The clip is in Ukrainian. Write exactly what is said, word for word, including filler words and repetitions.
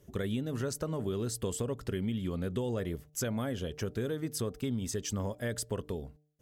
України вже становили сто сорок три мільйони доларів. Це майже чотири відсотки місячного експорту.